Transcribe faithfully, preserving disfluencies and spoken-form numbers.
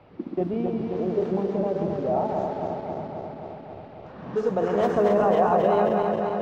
Jadi untuk masyarakat dia itu sebenarnya selera ya, ada yang